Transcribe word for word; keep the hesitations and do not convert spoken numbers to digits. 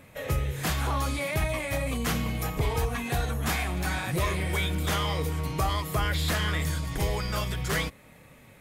Oh yeah, pour another round right here. Work week long, bonfire shining, pour another drink.